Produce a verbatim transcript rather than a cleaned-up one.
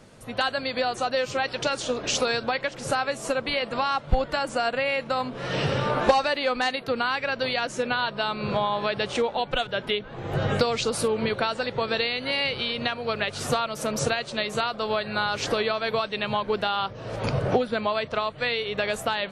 I tada mi je bila sada još veća čast što je Odbojkaški savez Srbije dva puta za redom poverio meni tu nagradu i ja se nadam ovaj, da ću opravdati to što su mi ukazali poverenje i ne mogu vam reći, stvarno sam srećna i zadovoljna što i ove godine mogu da uzmem ovaj trofej i da ga stavim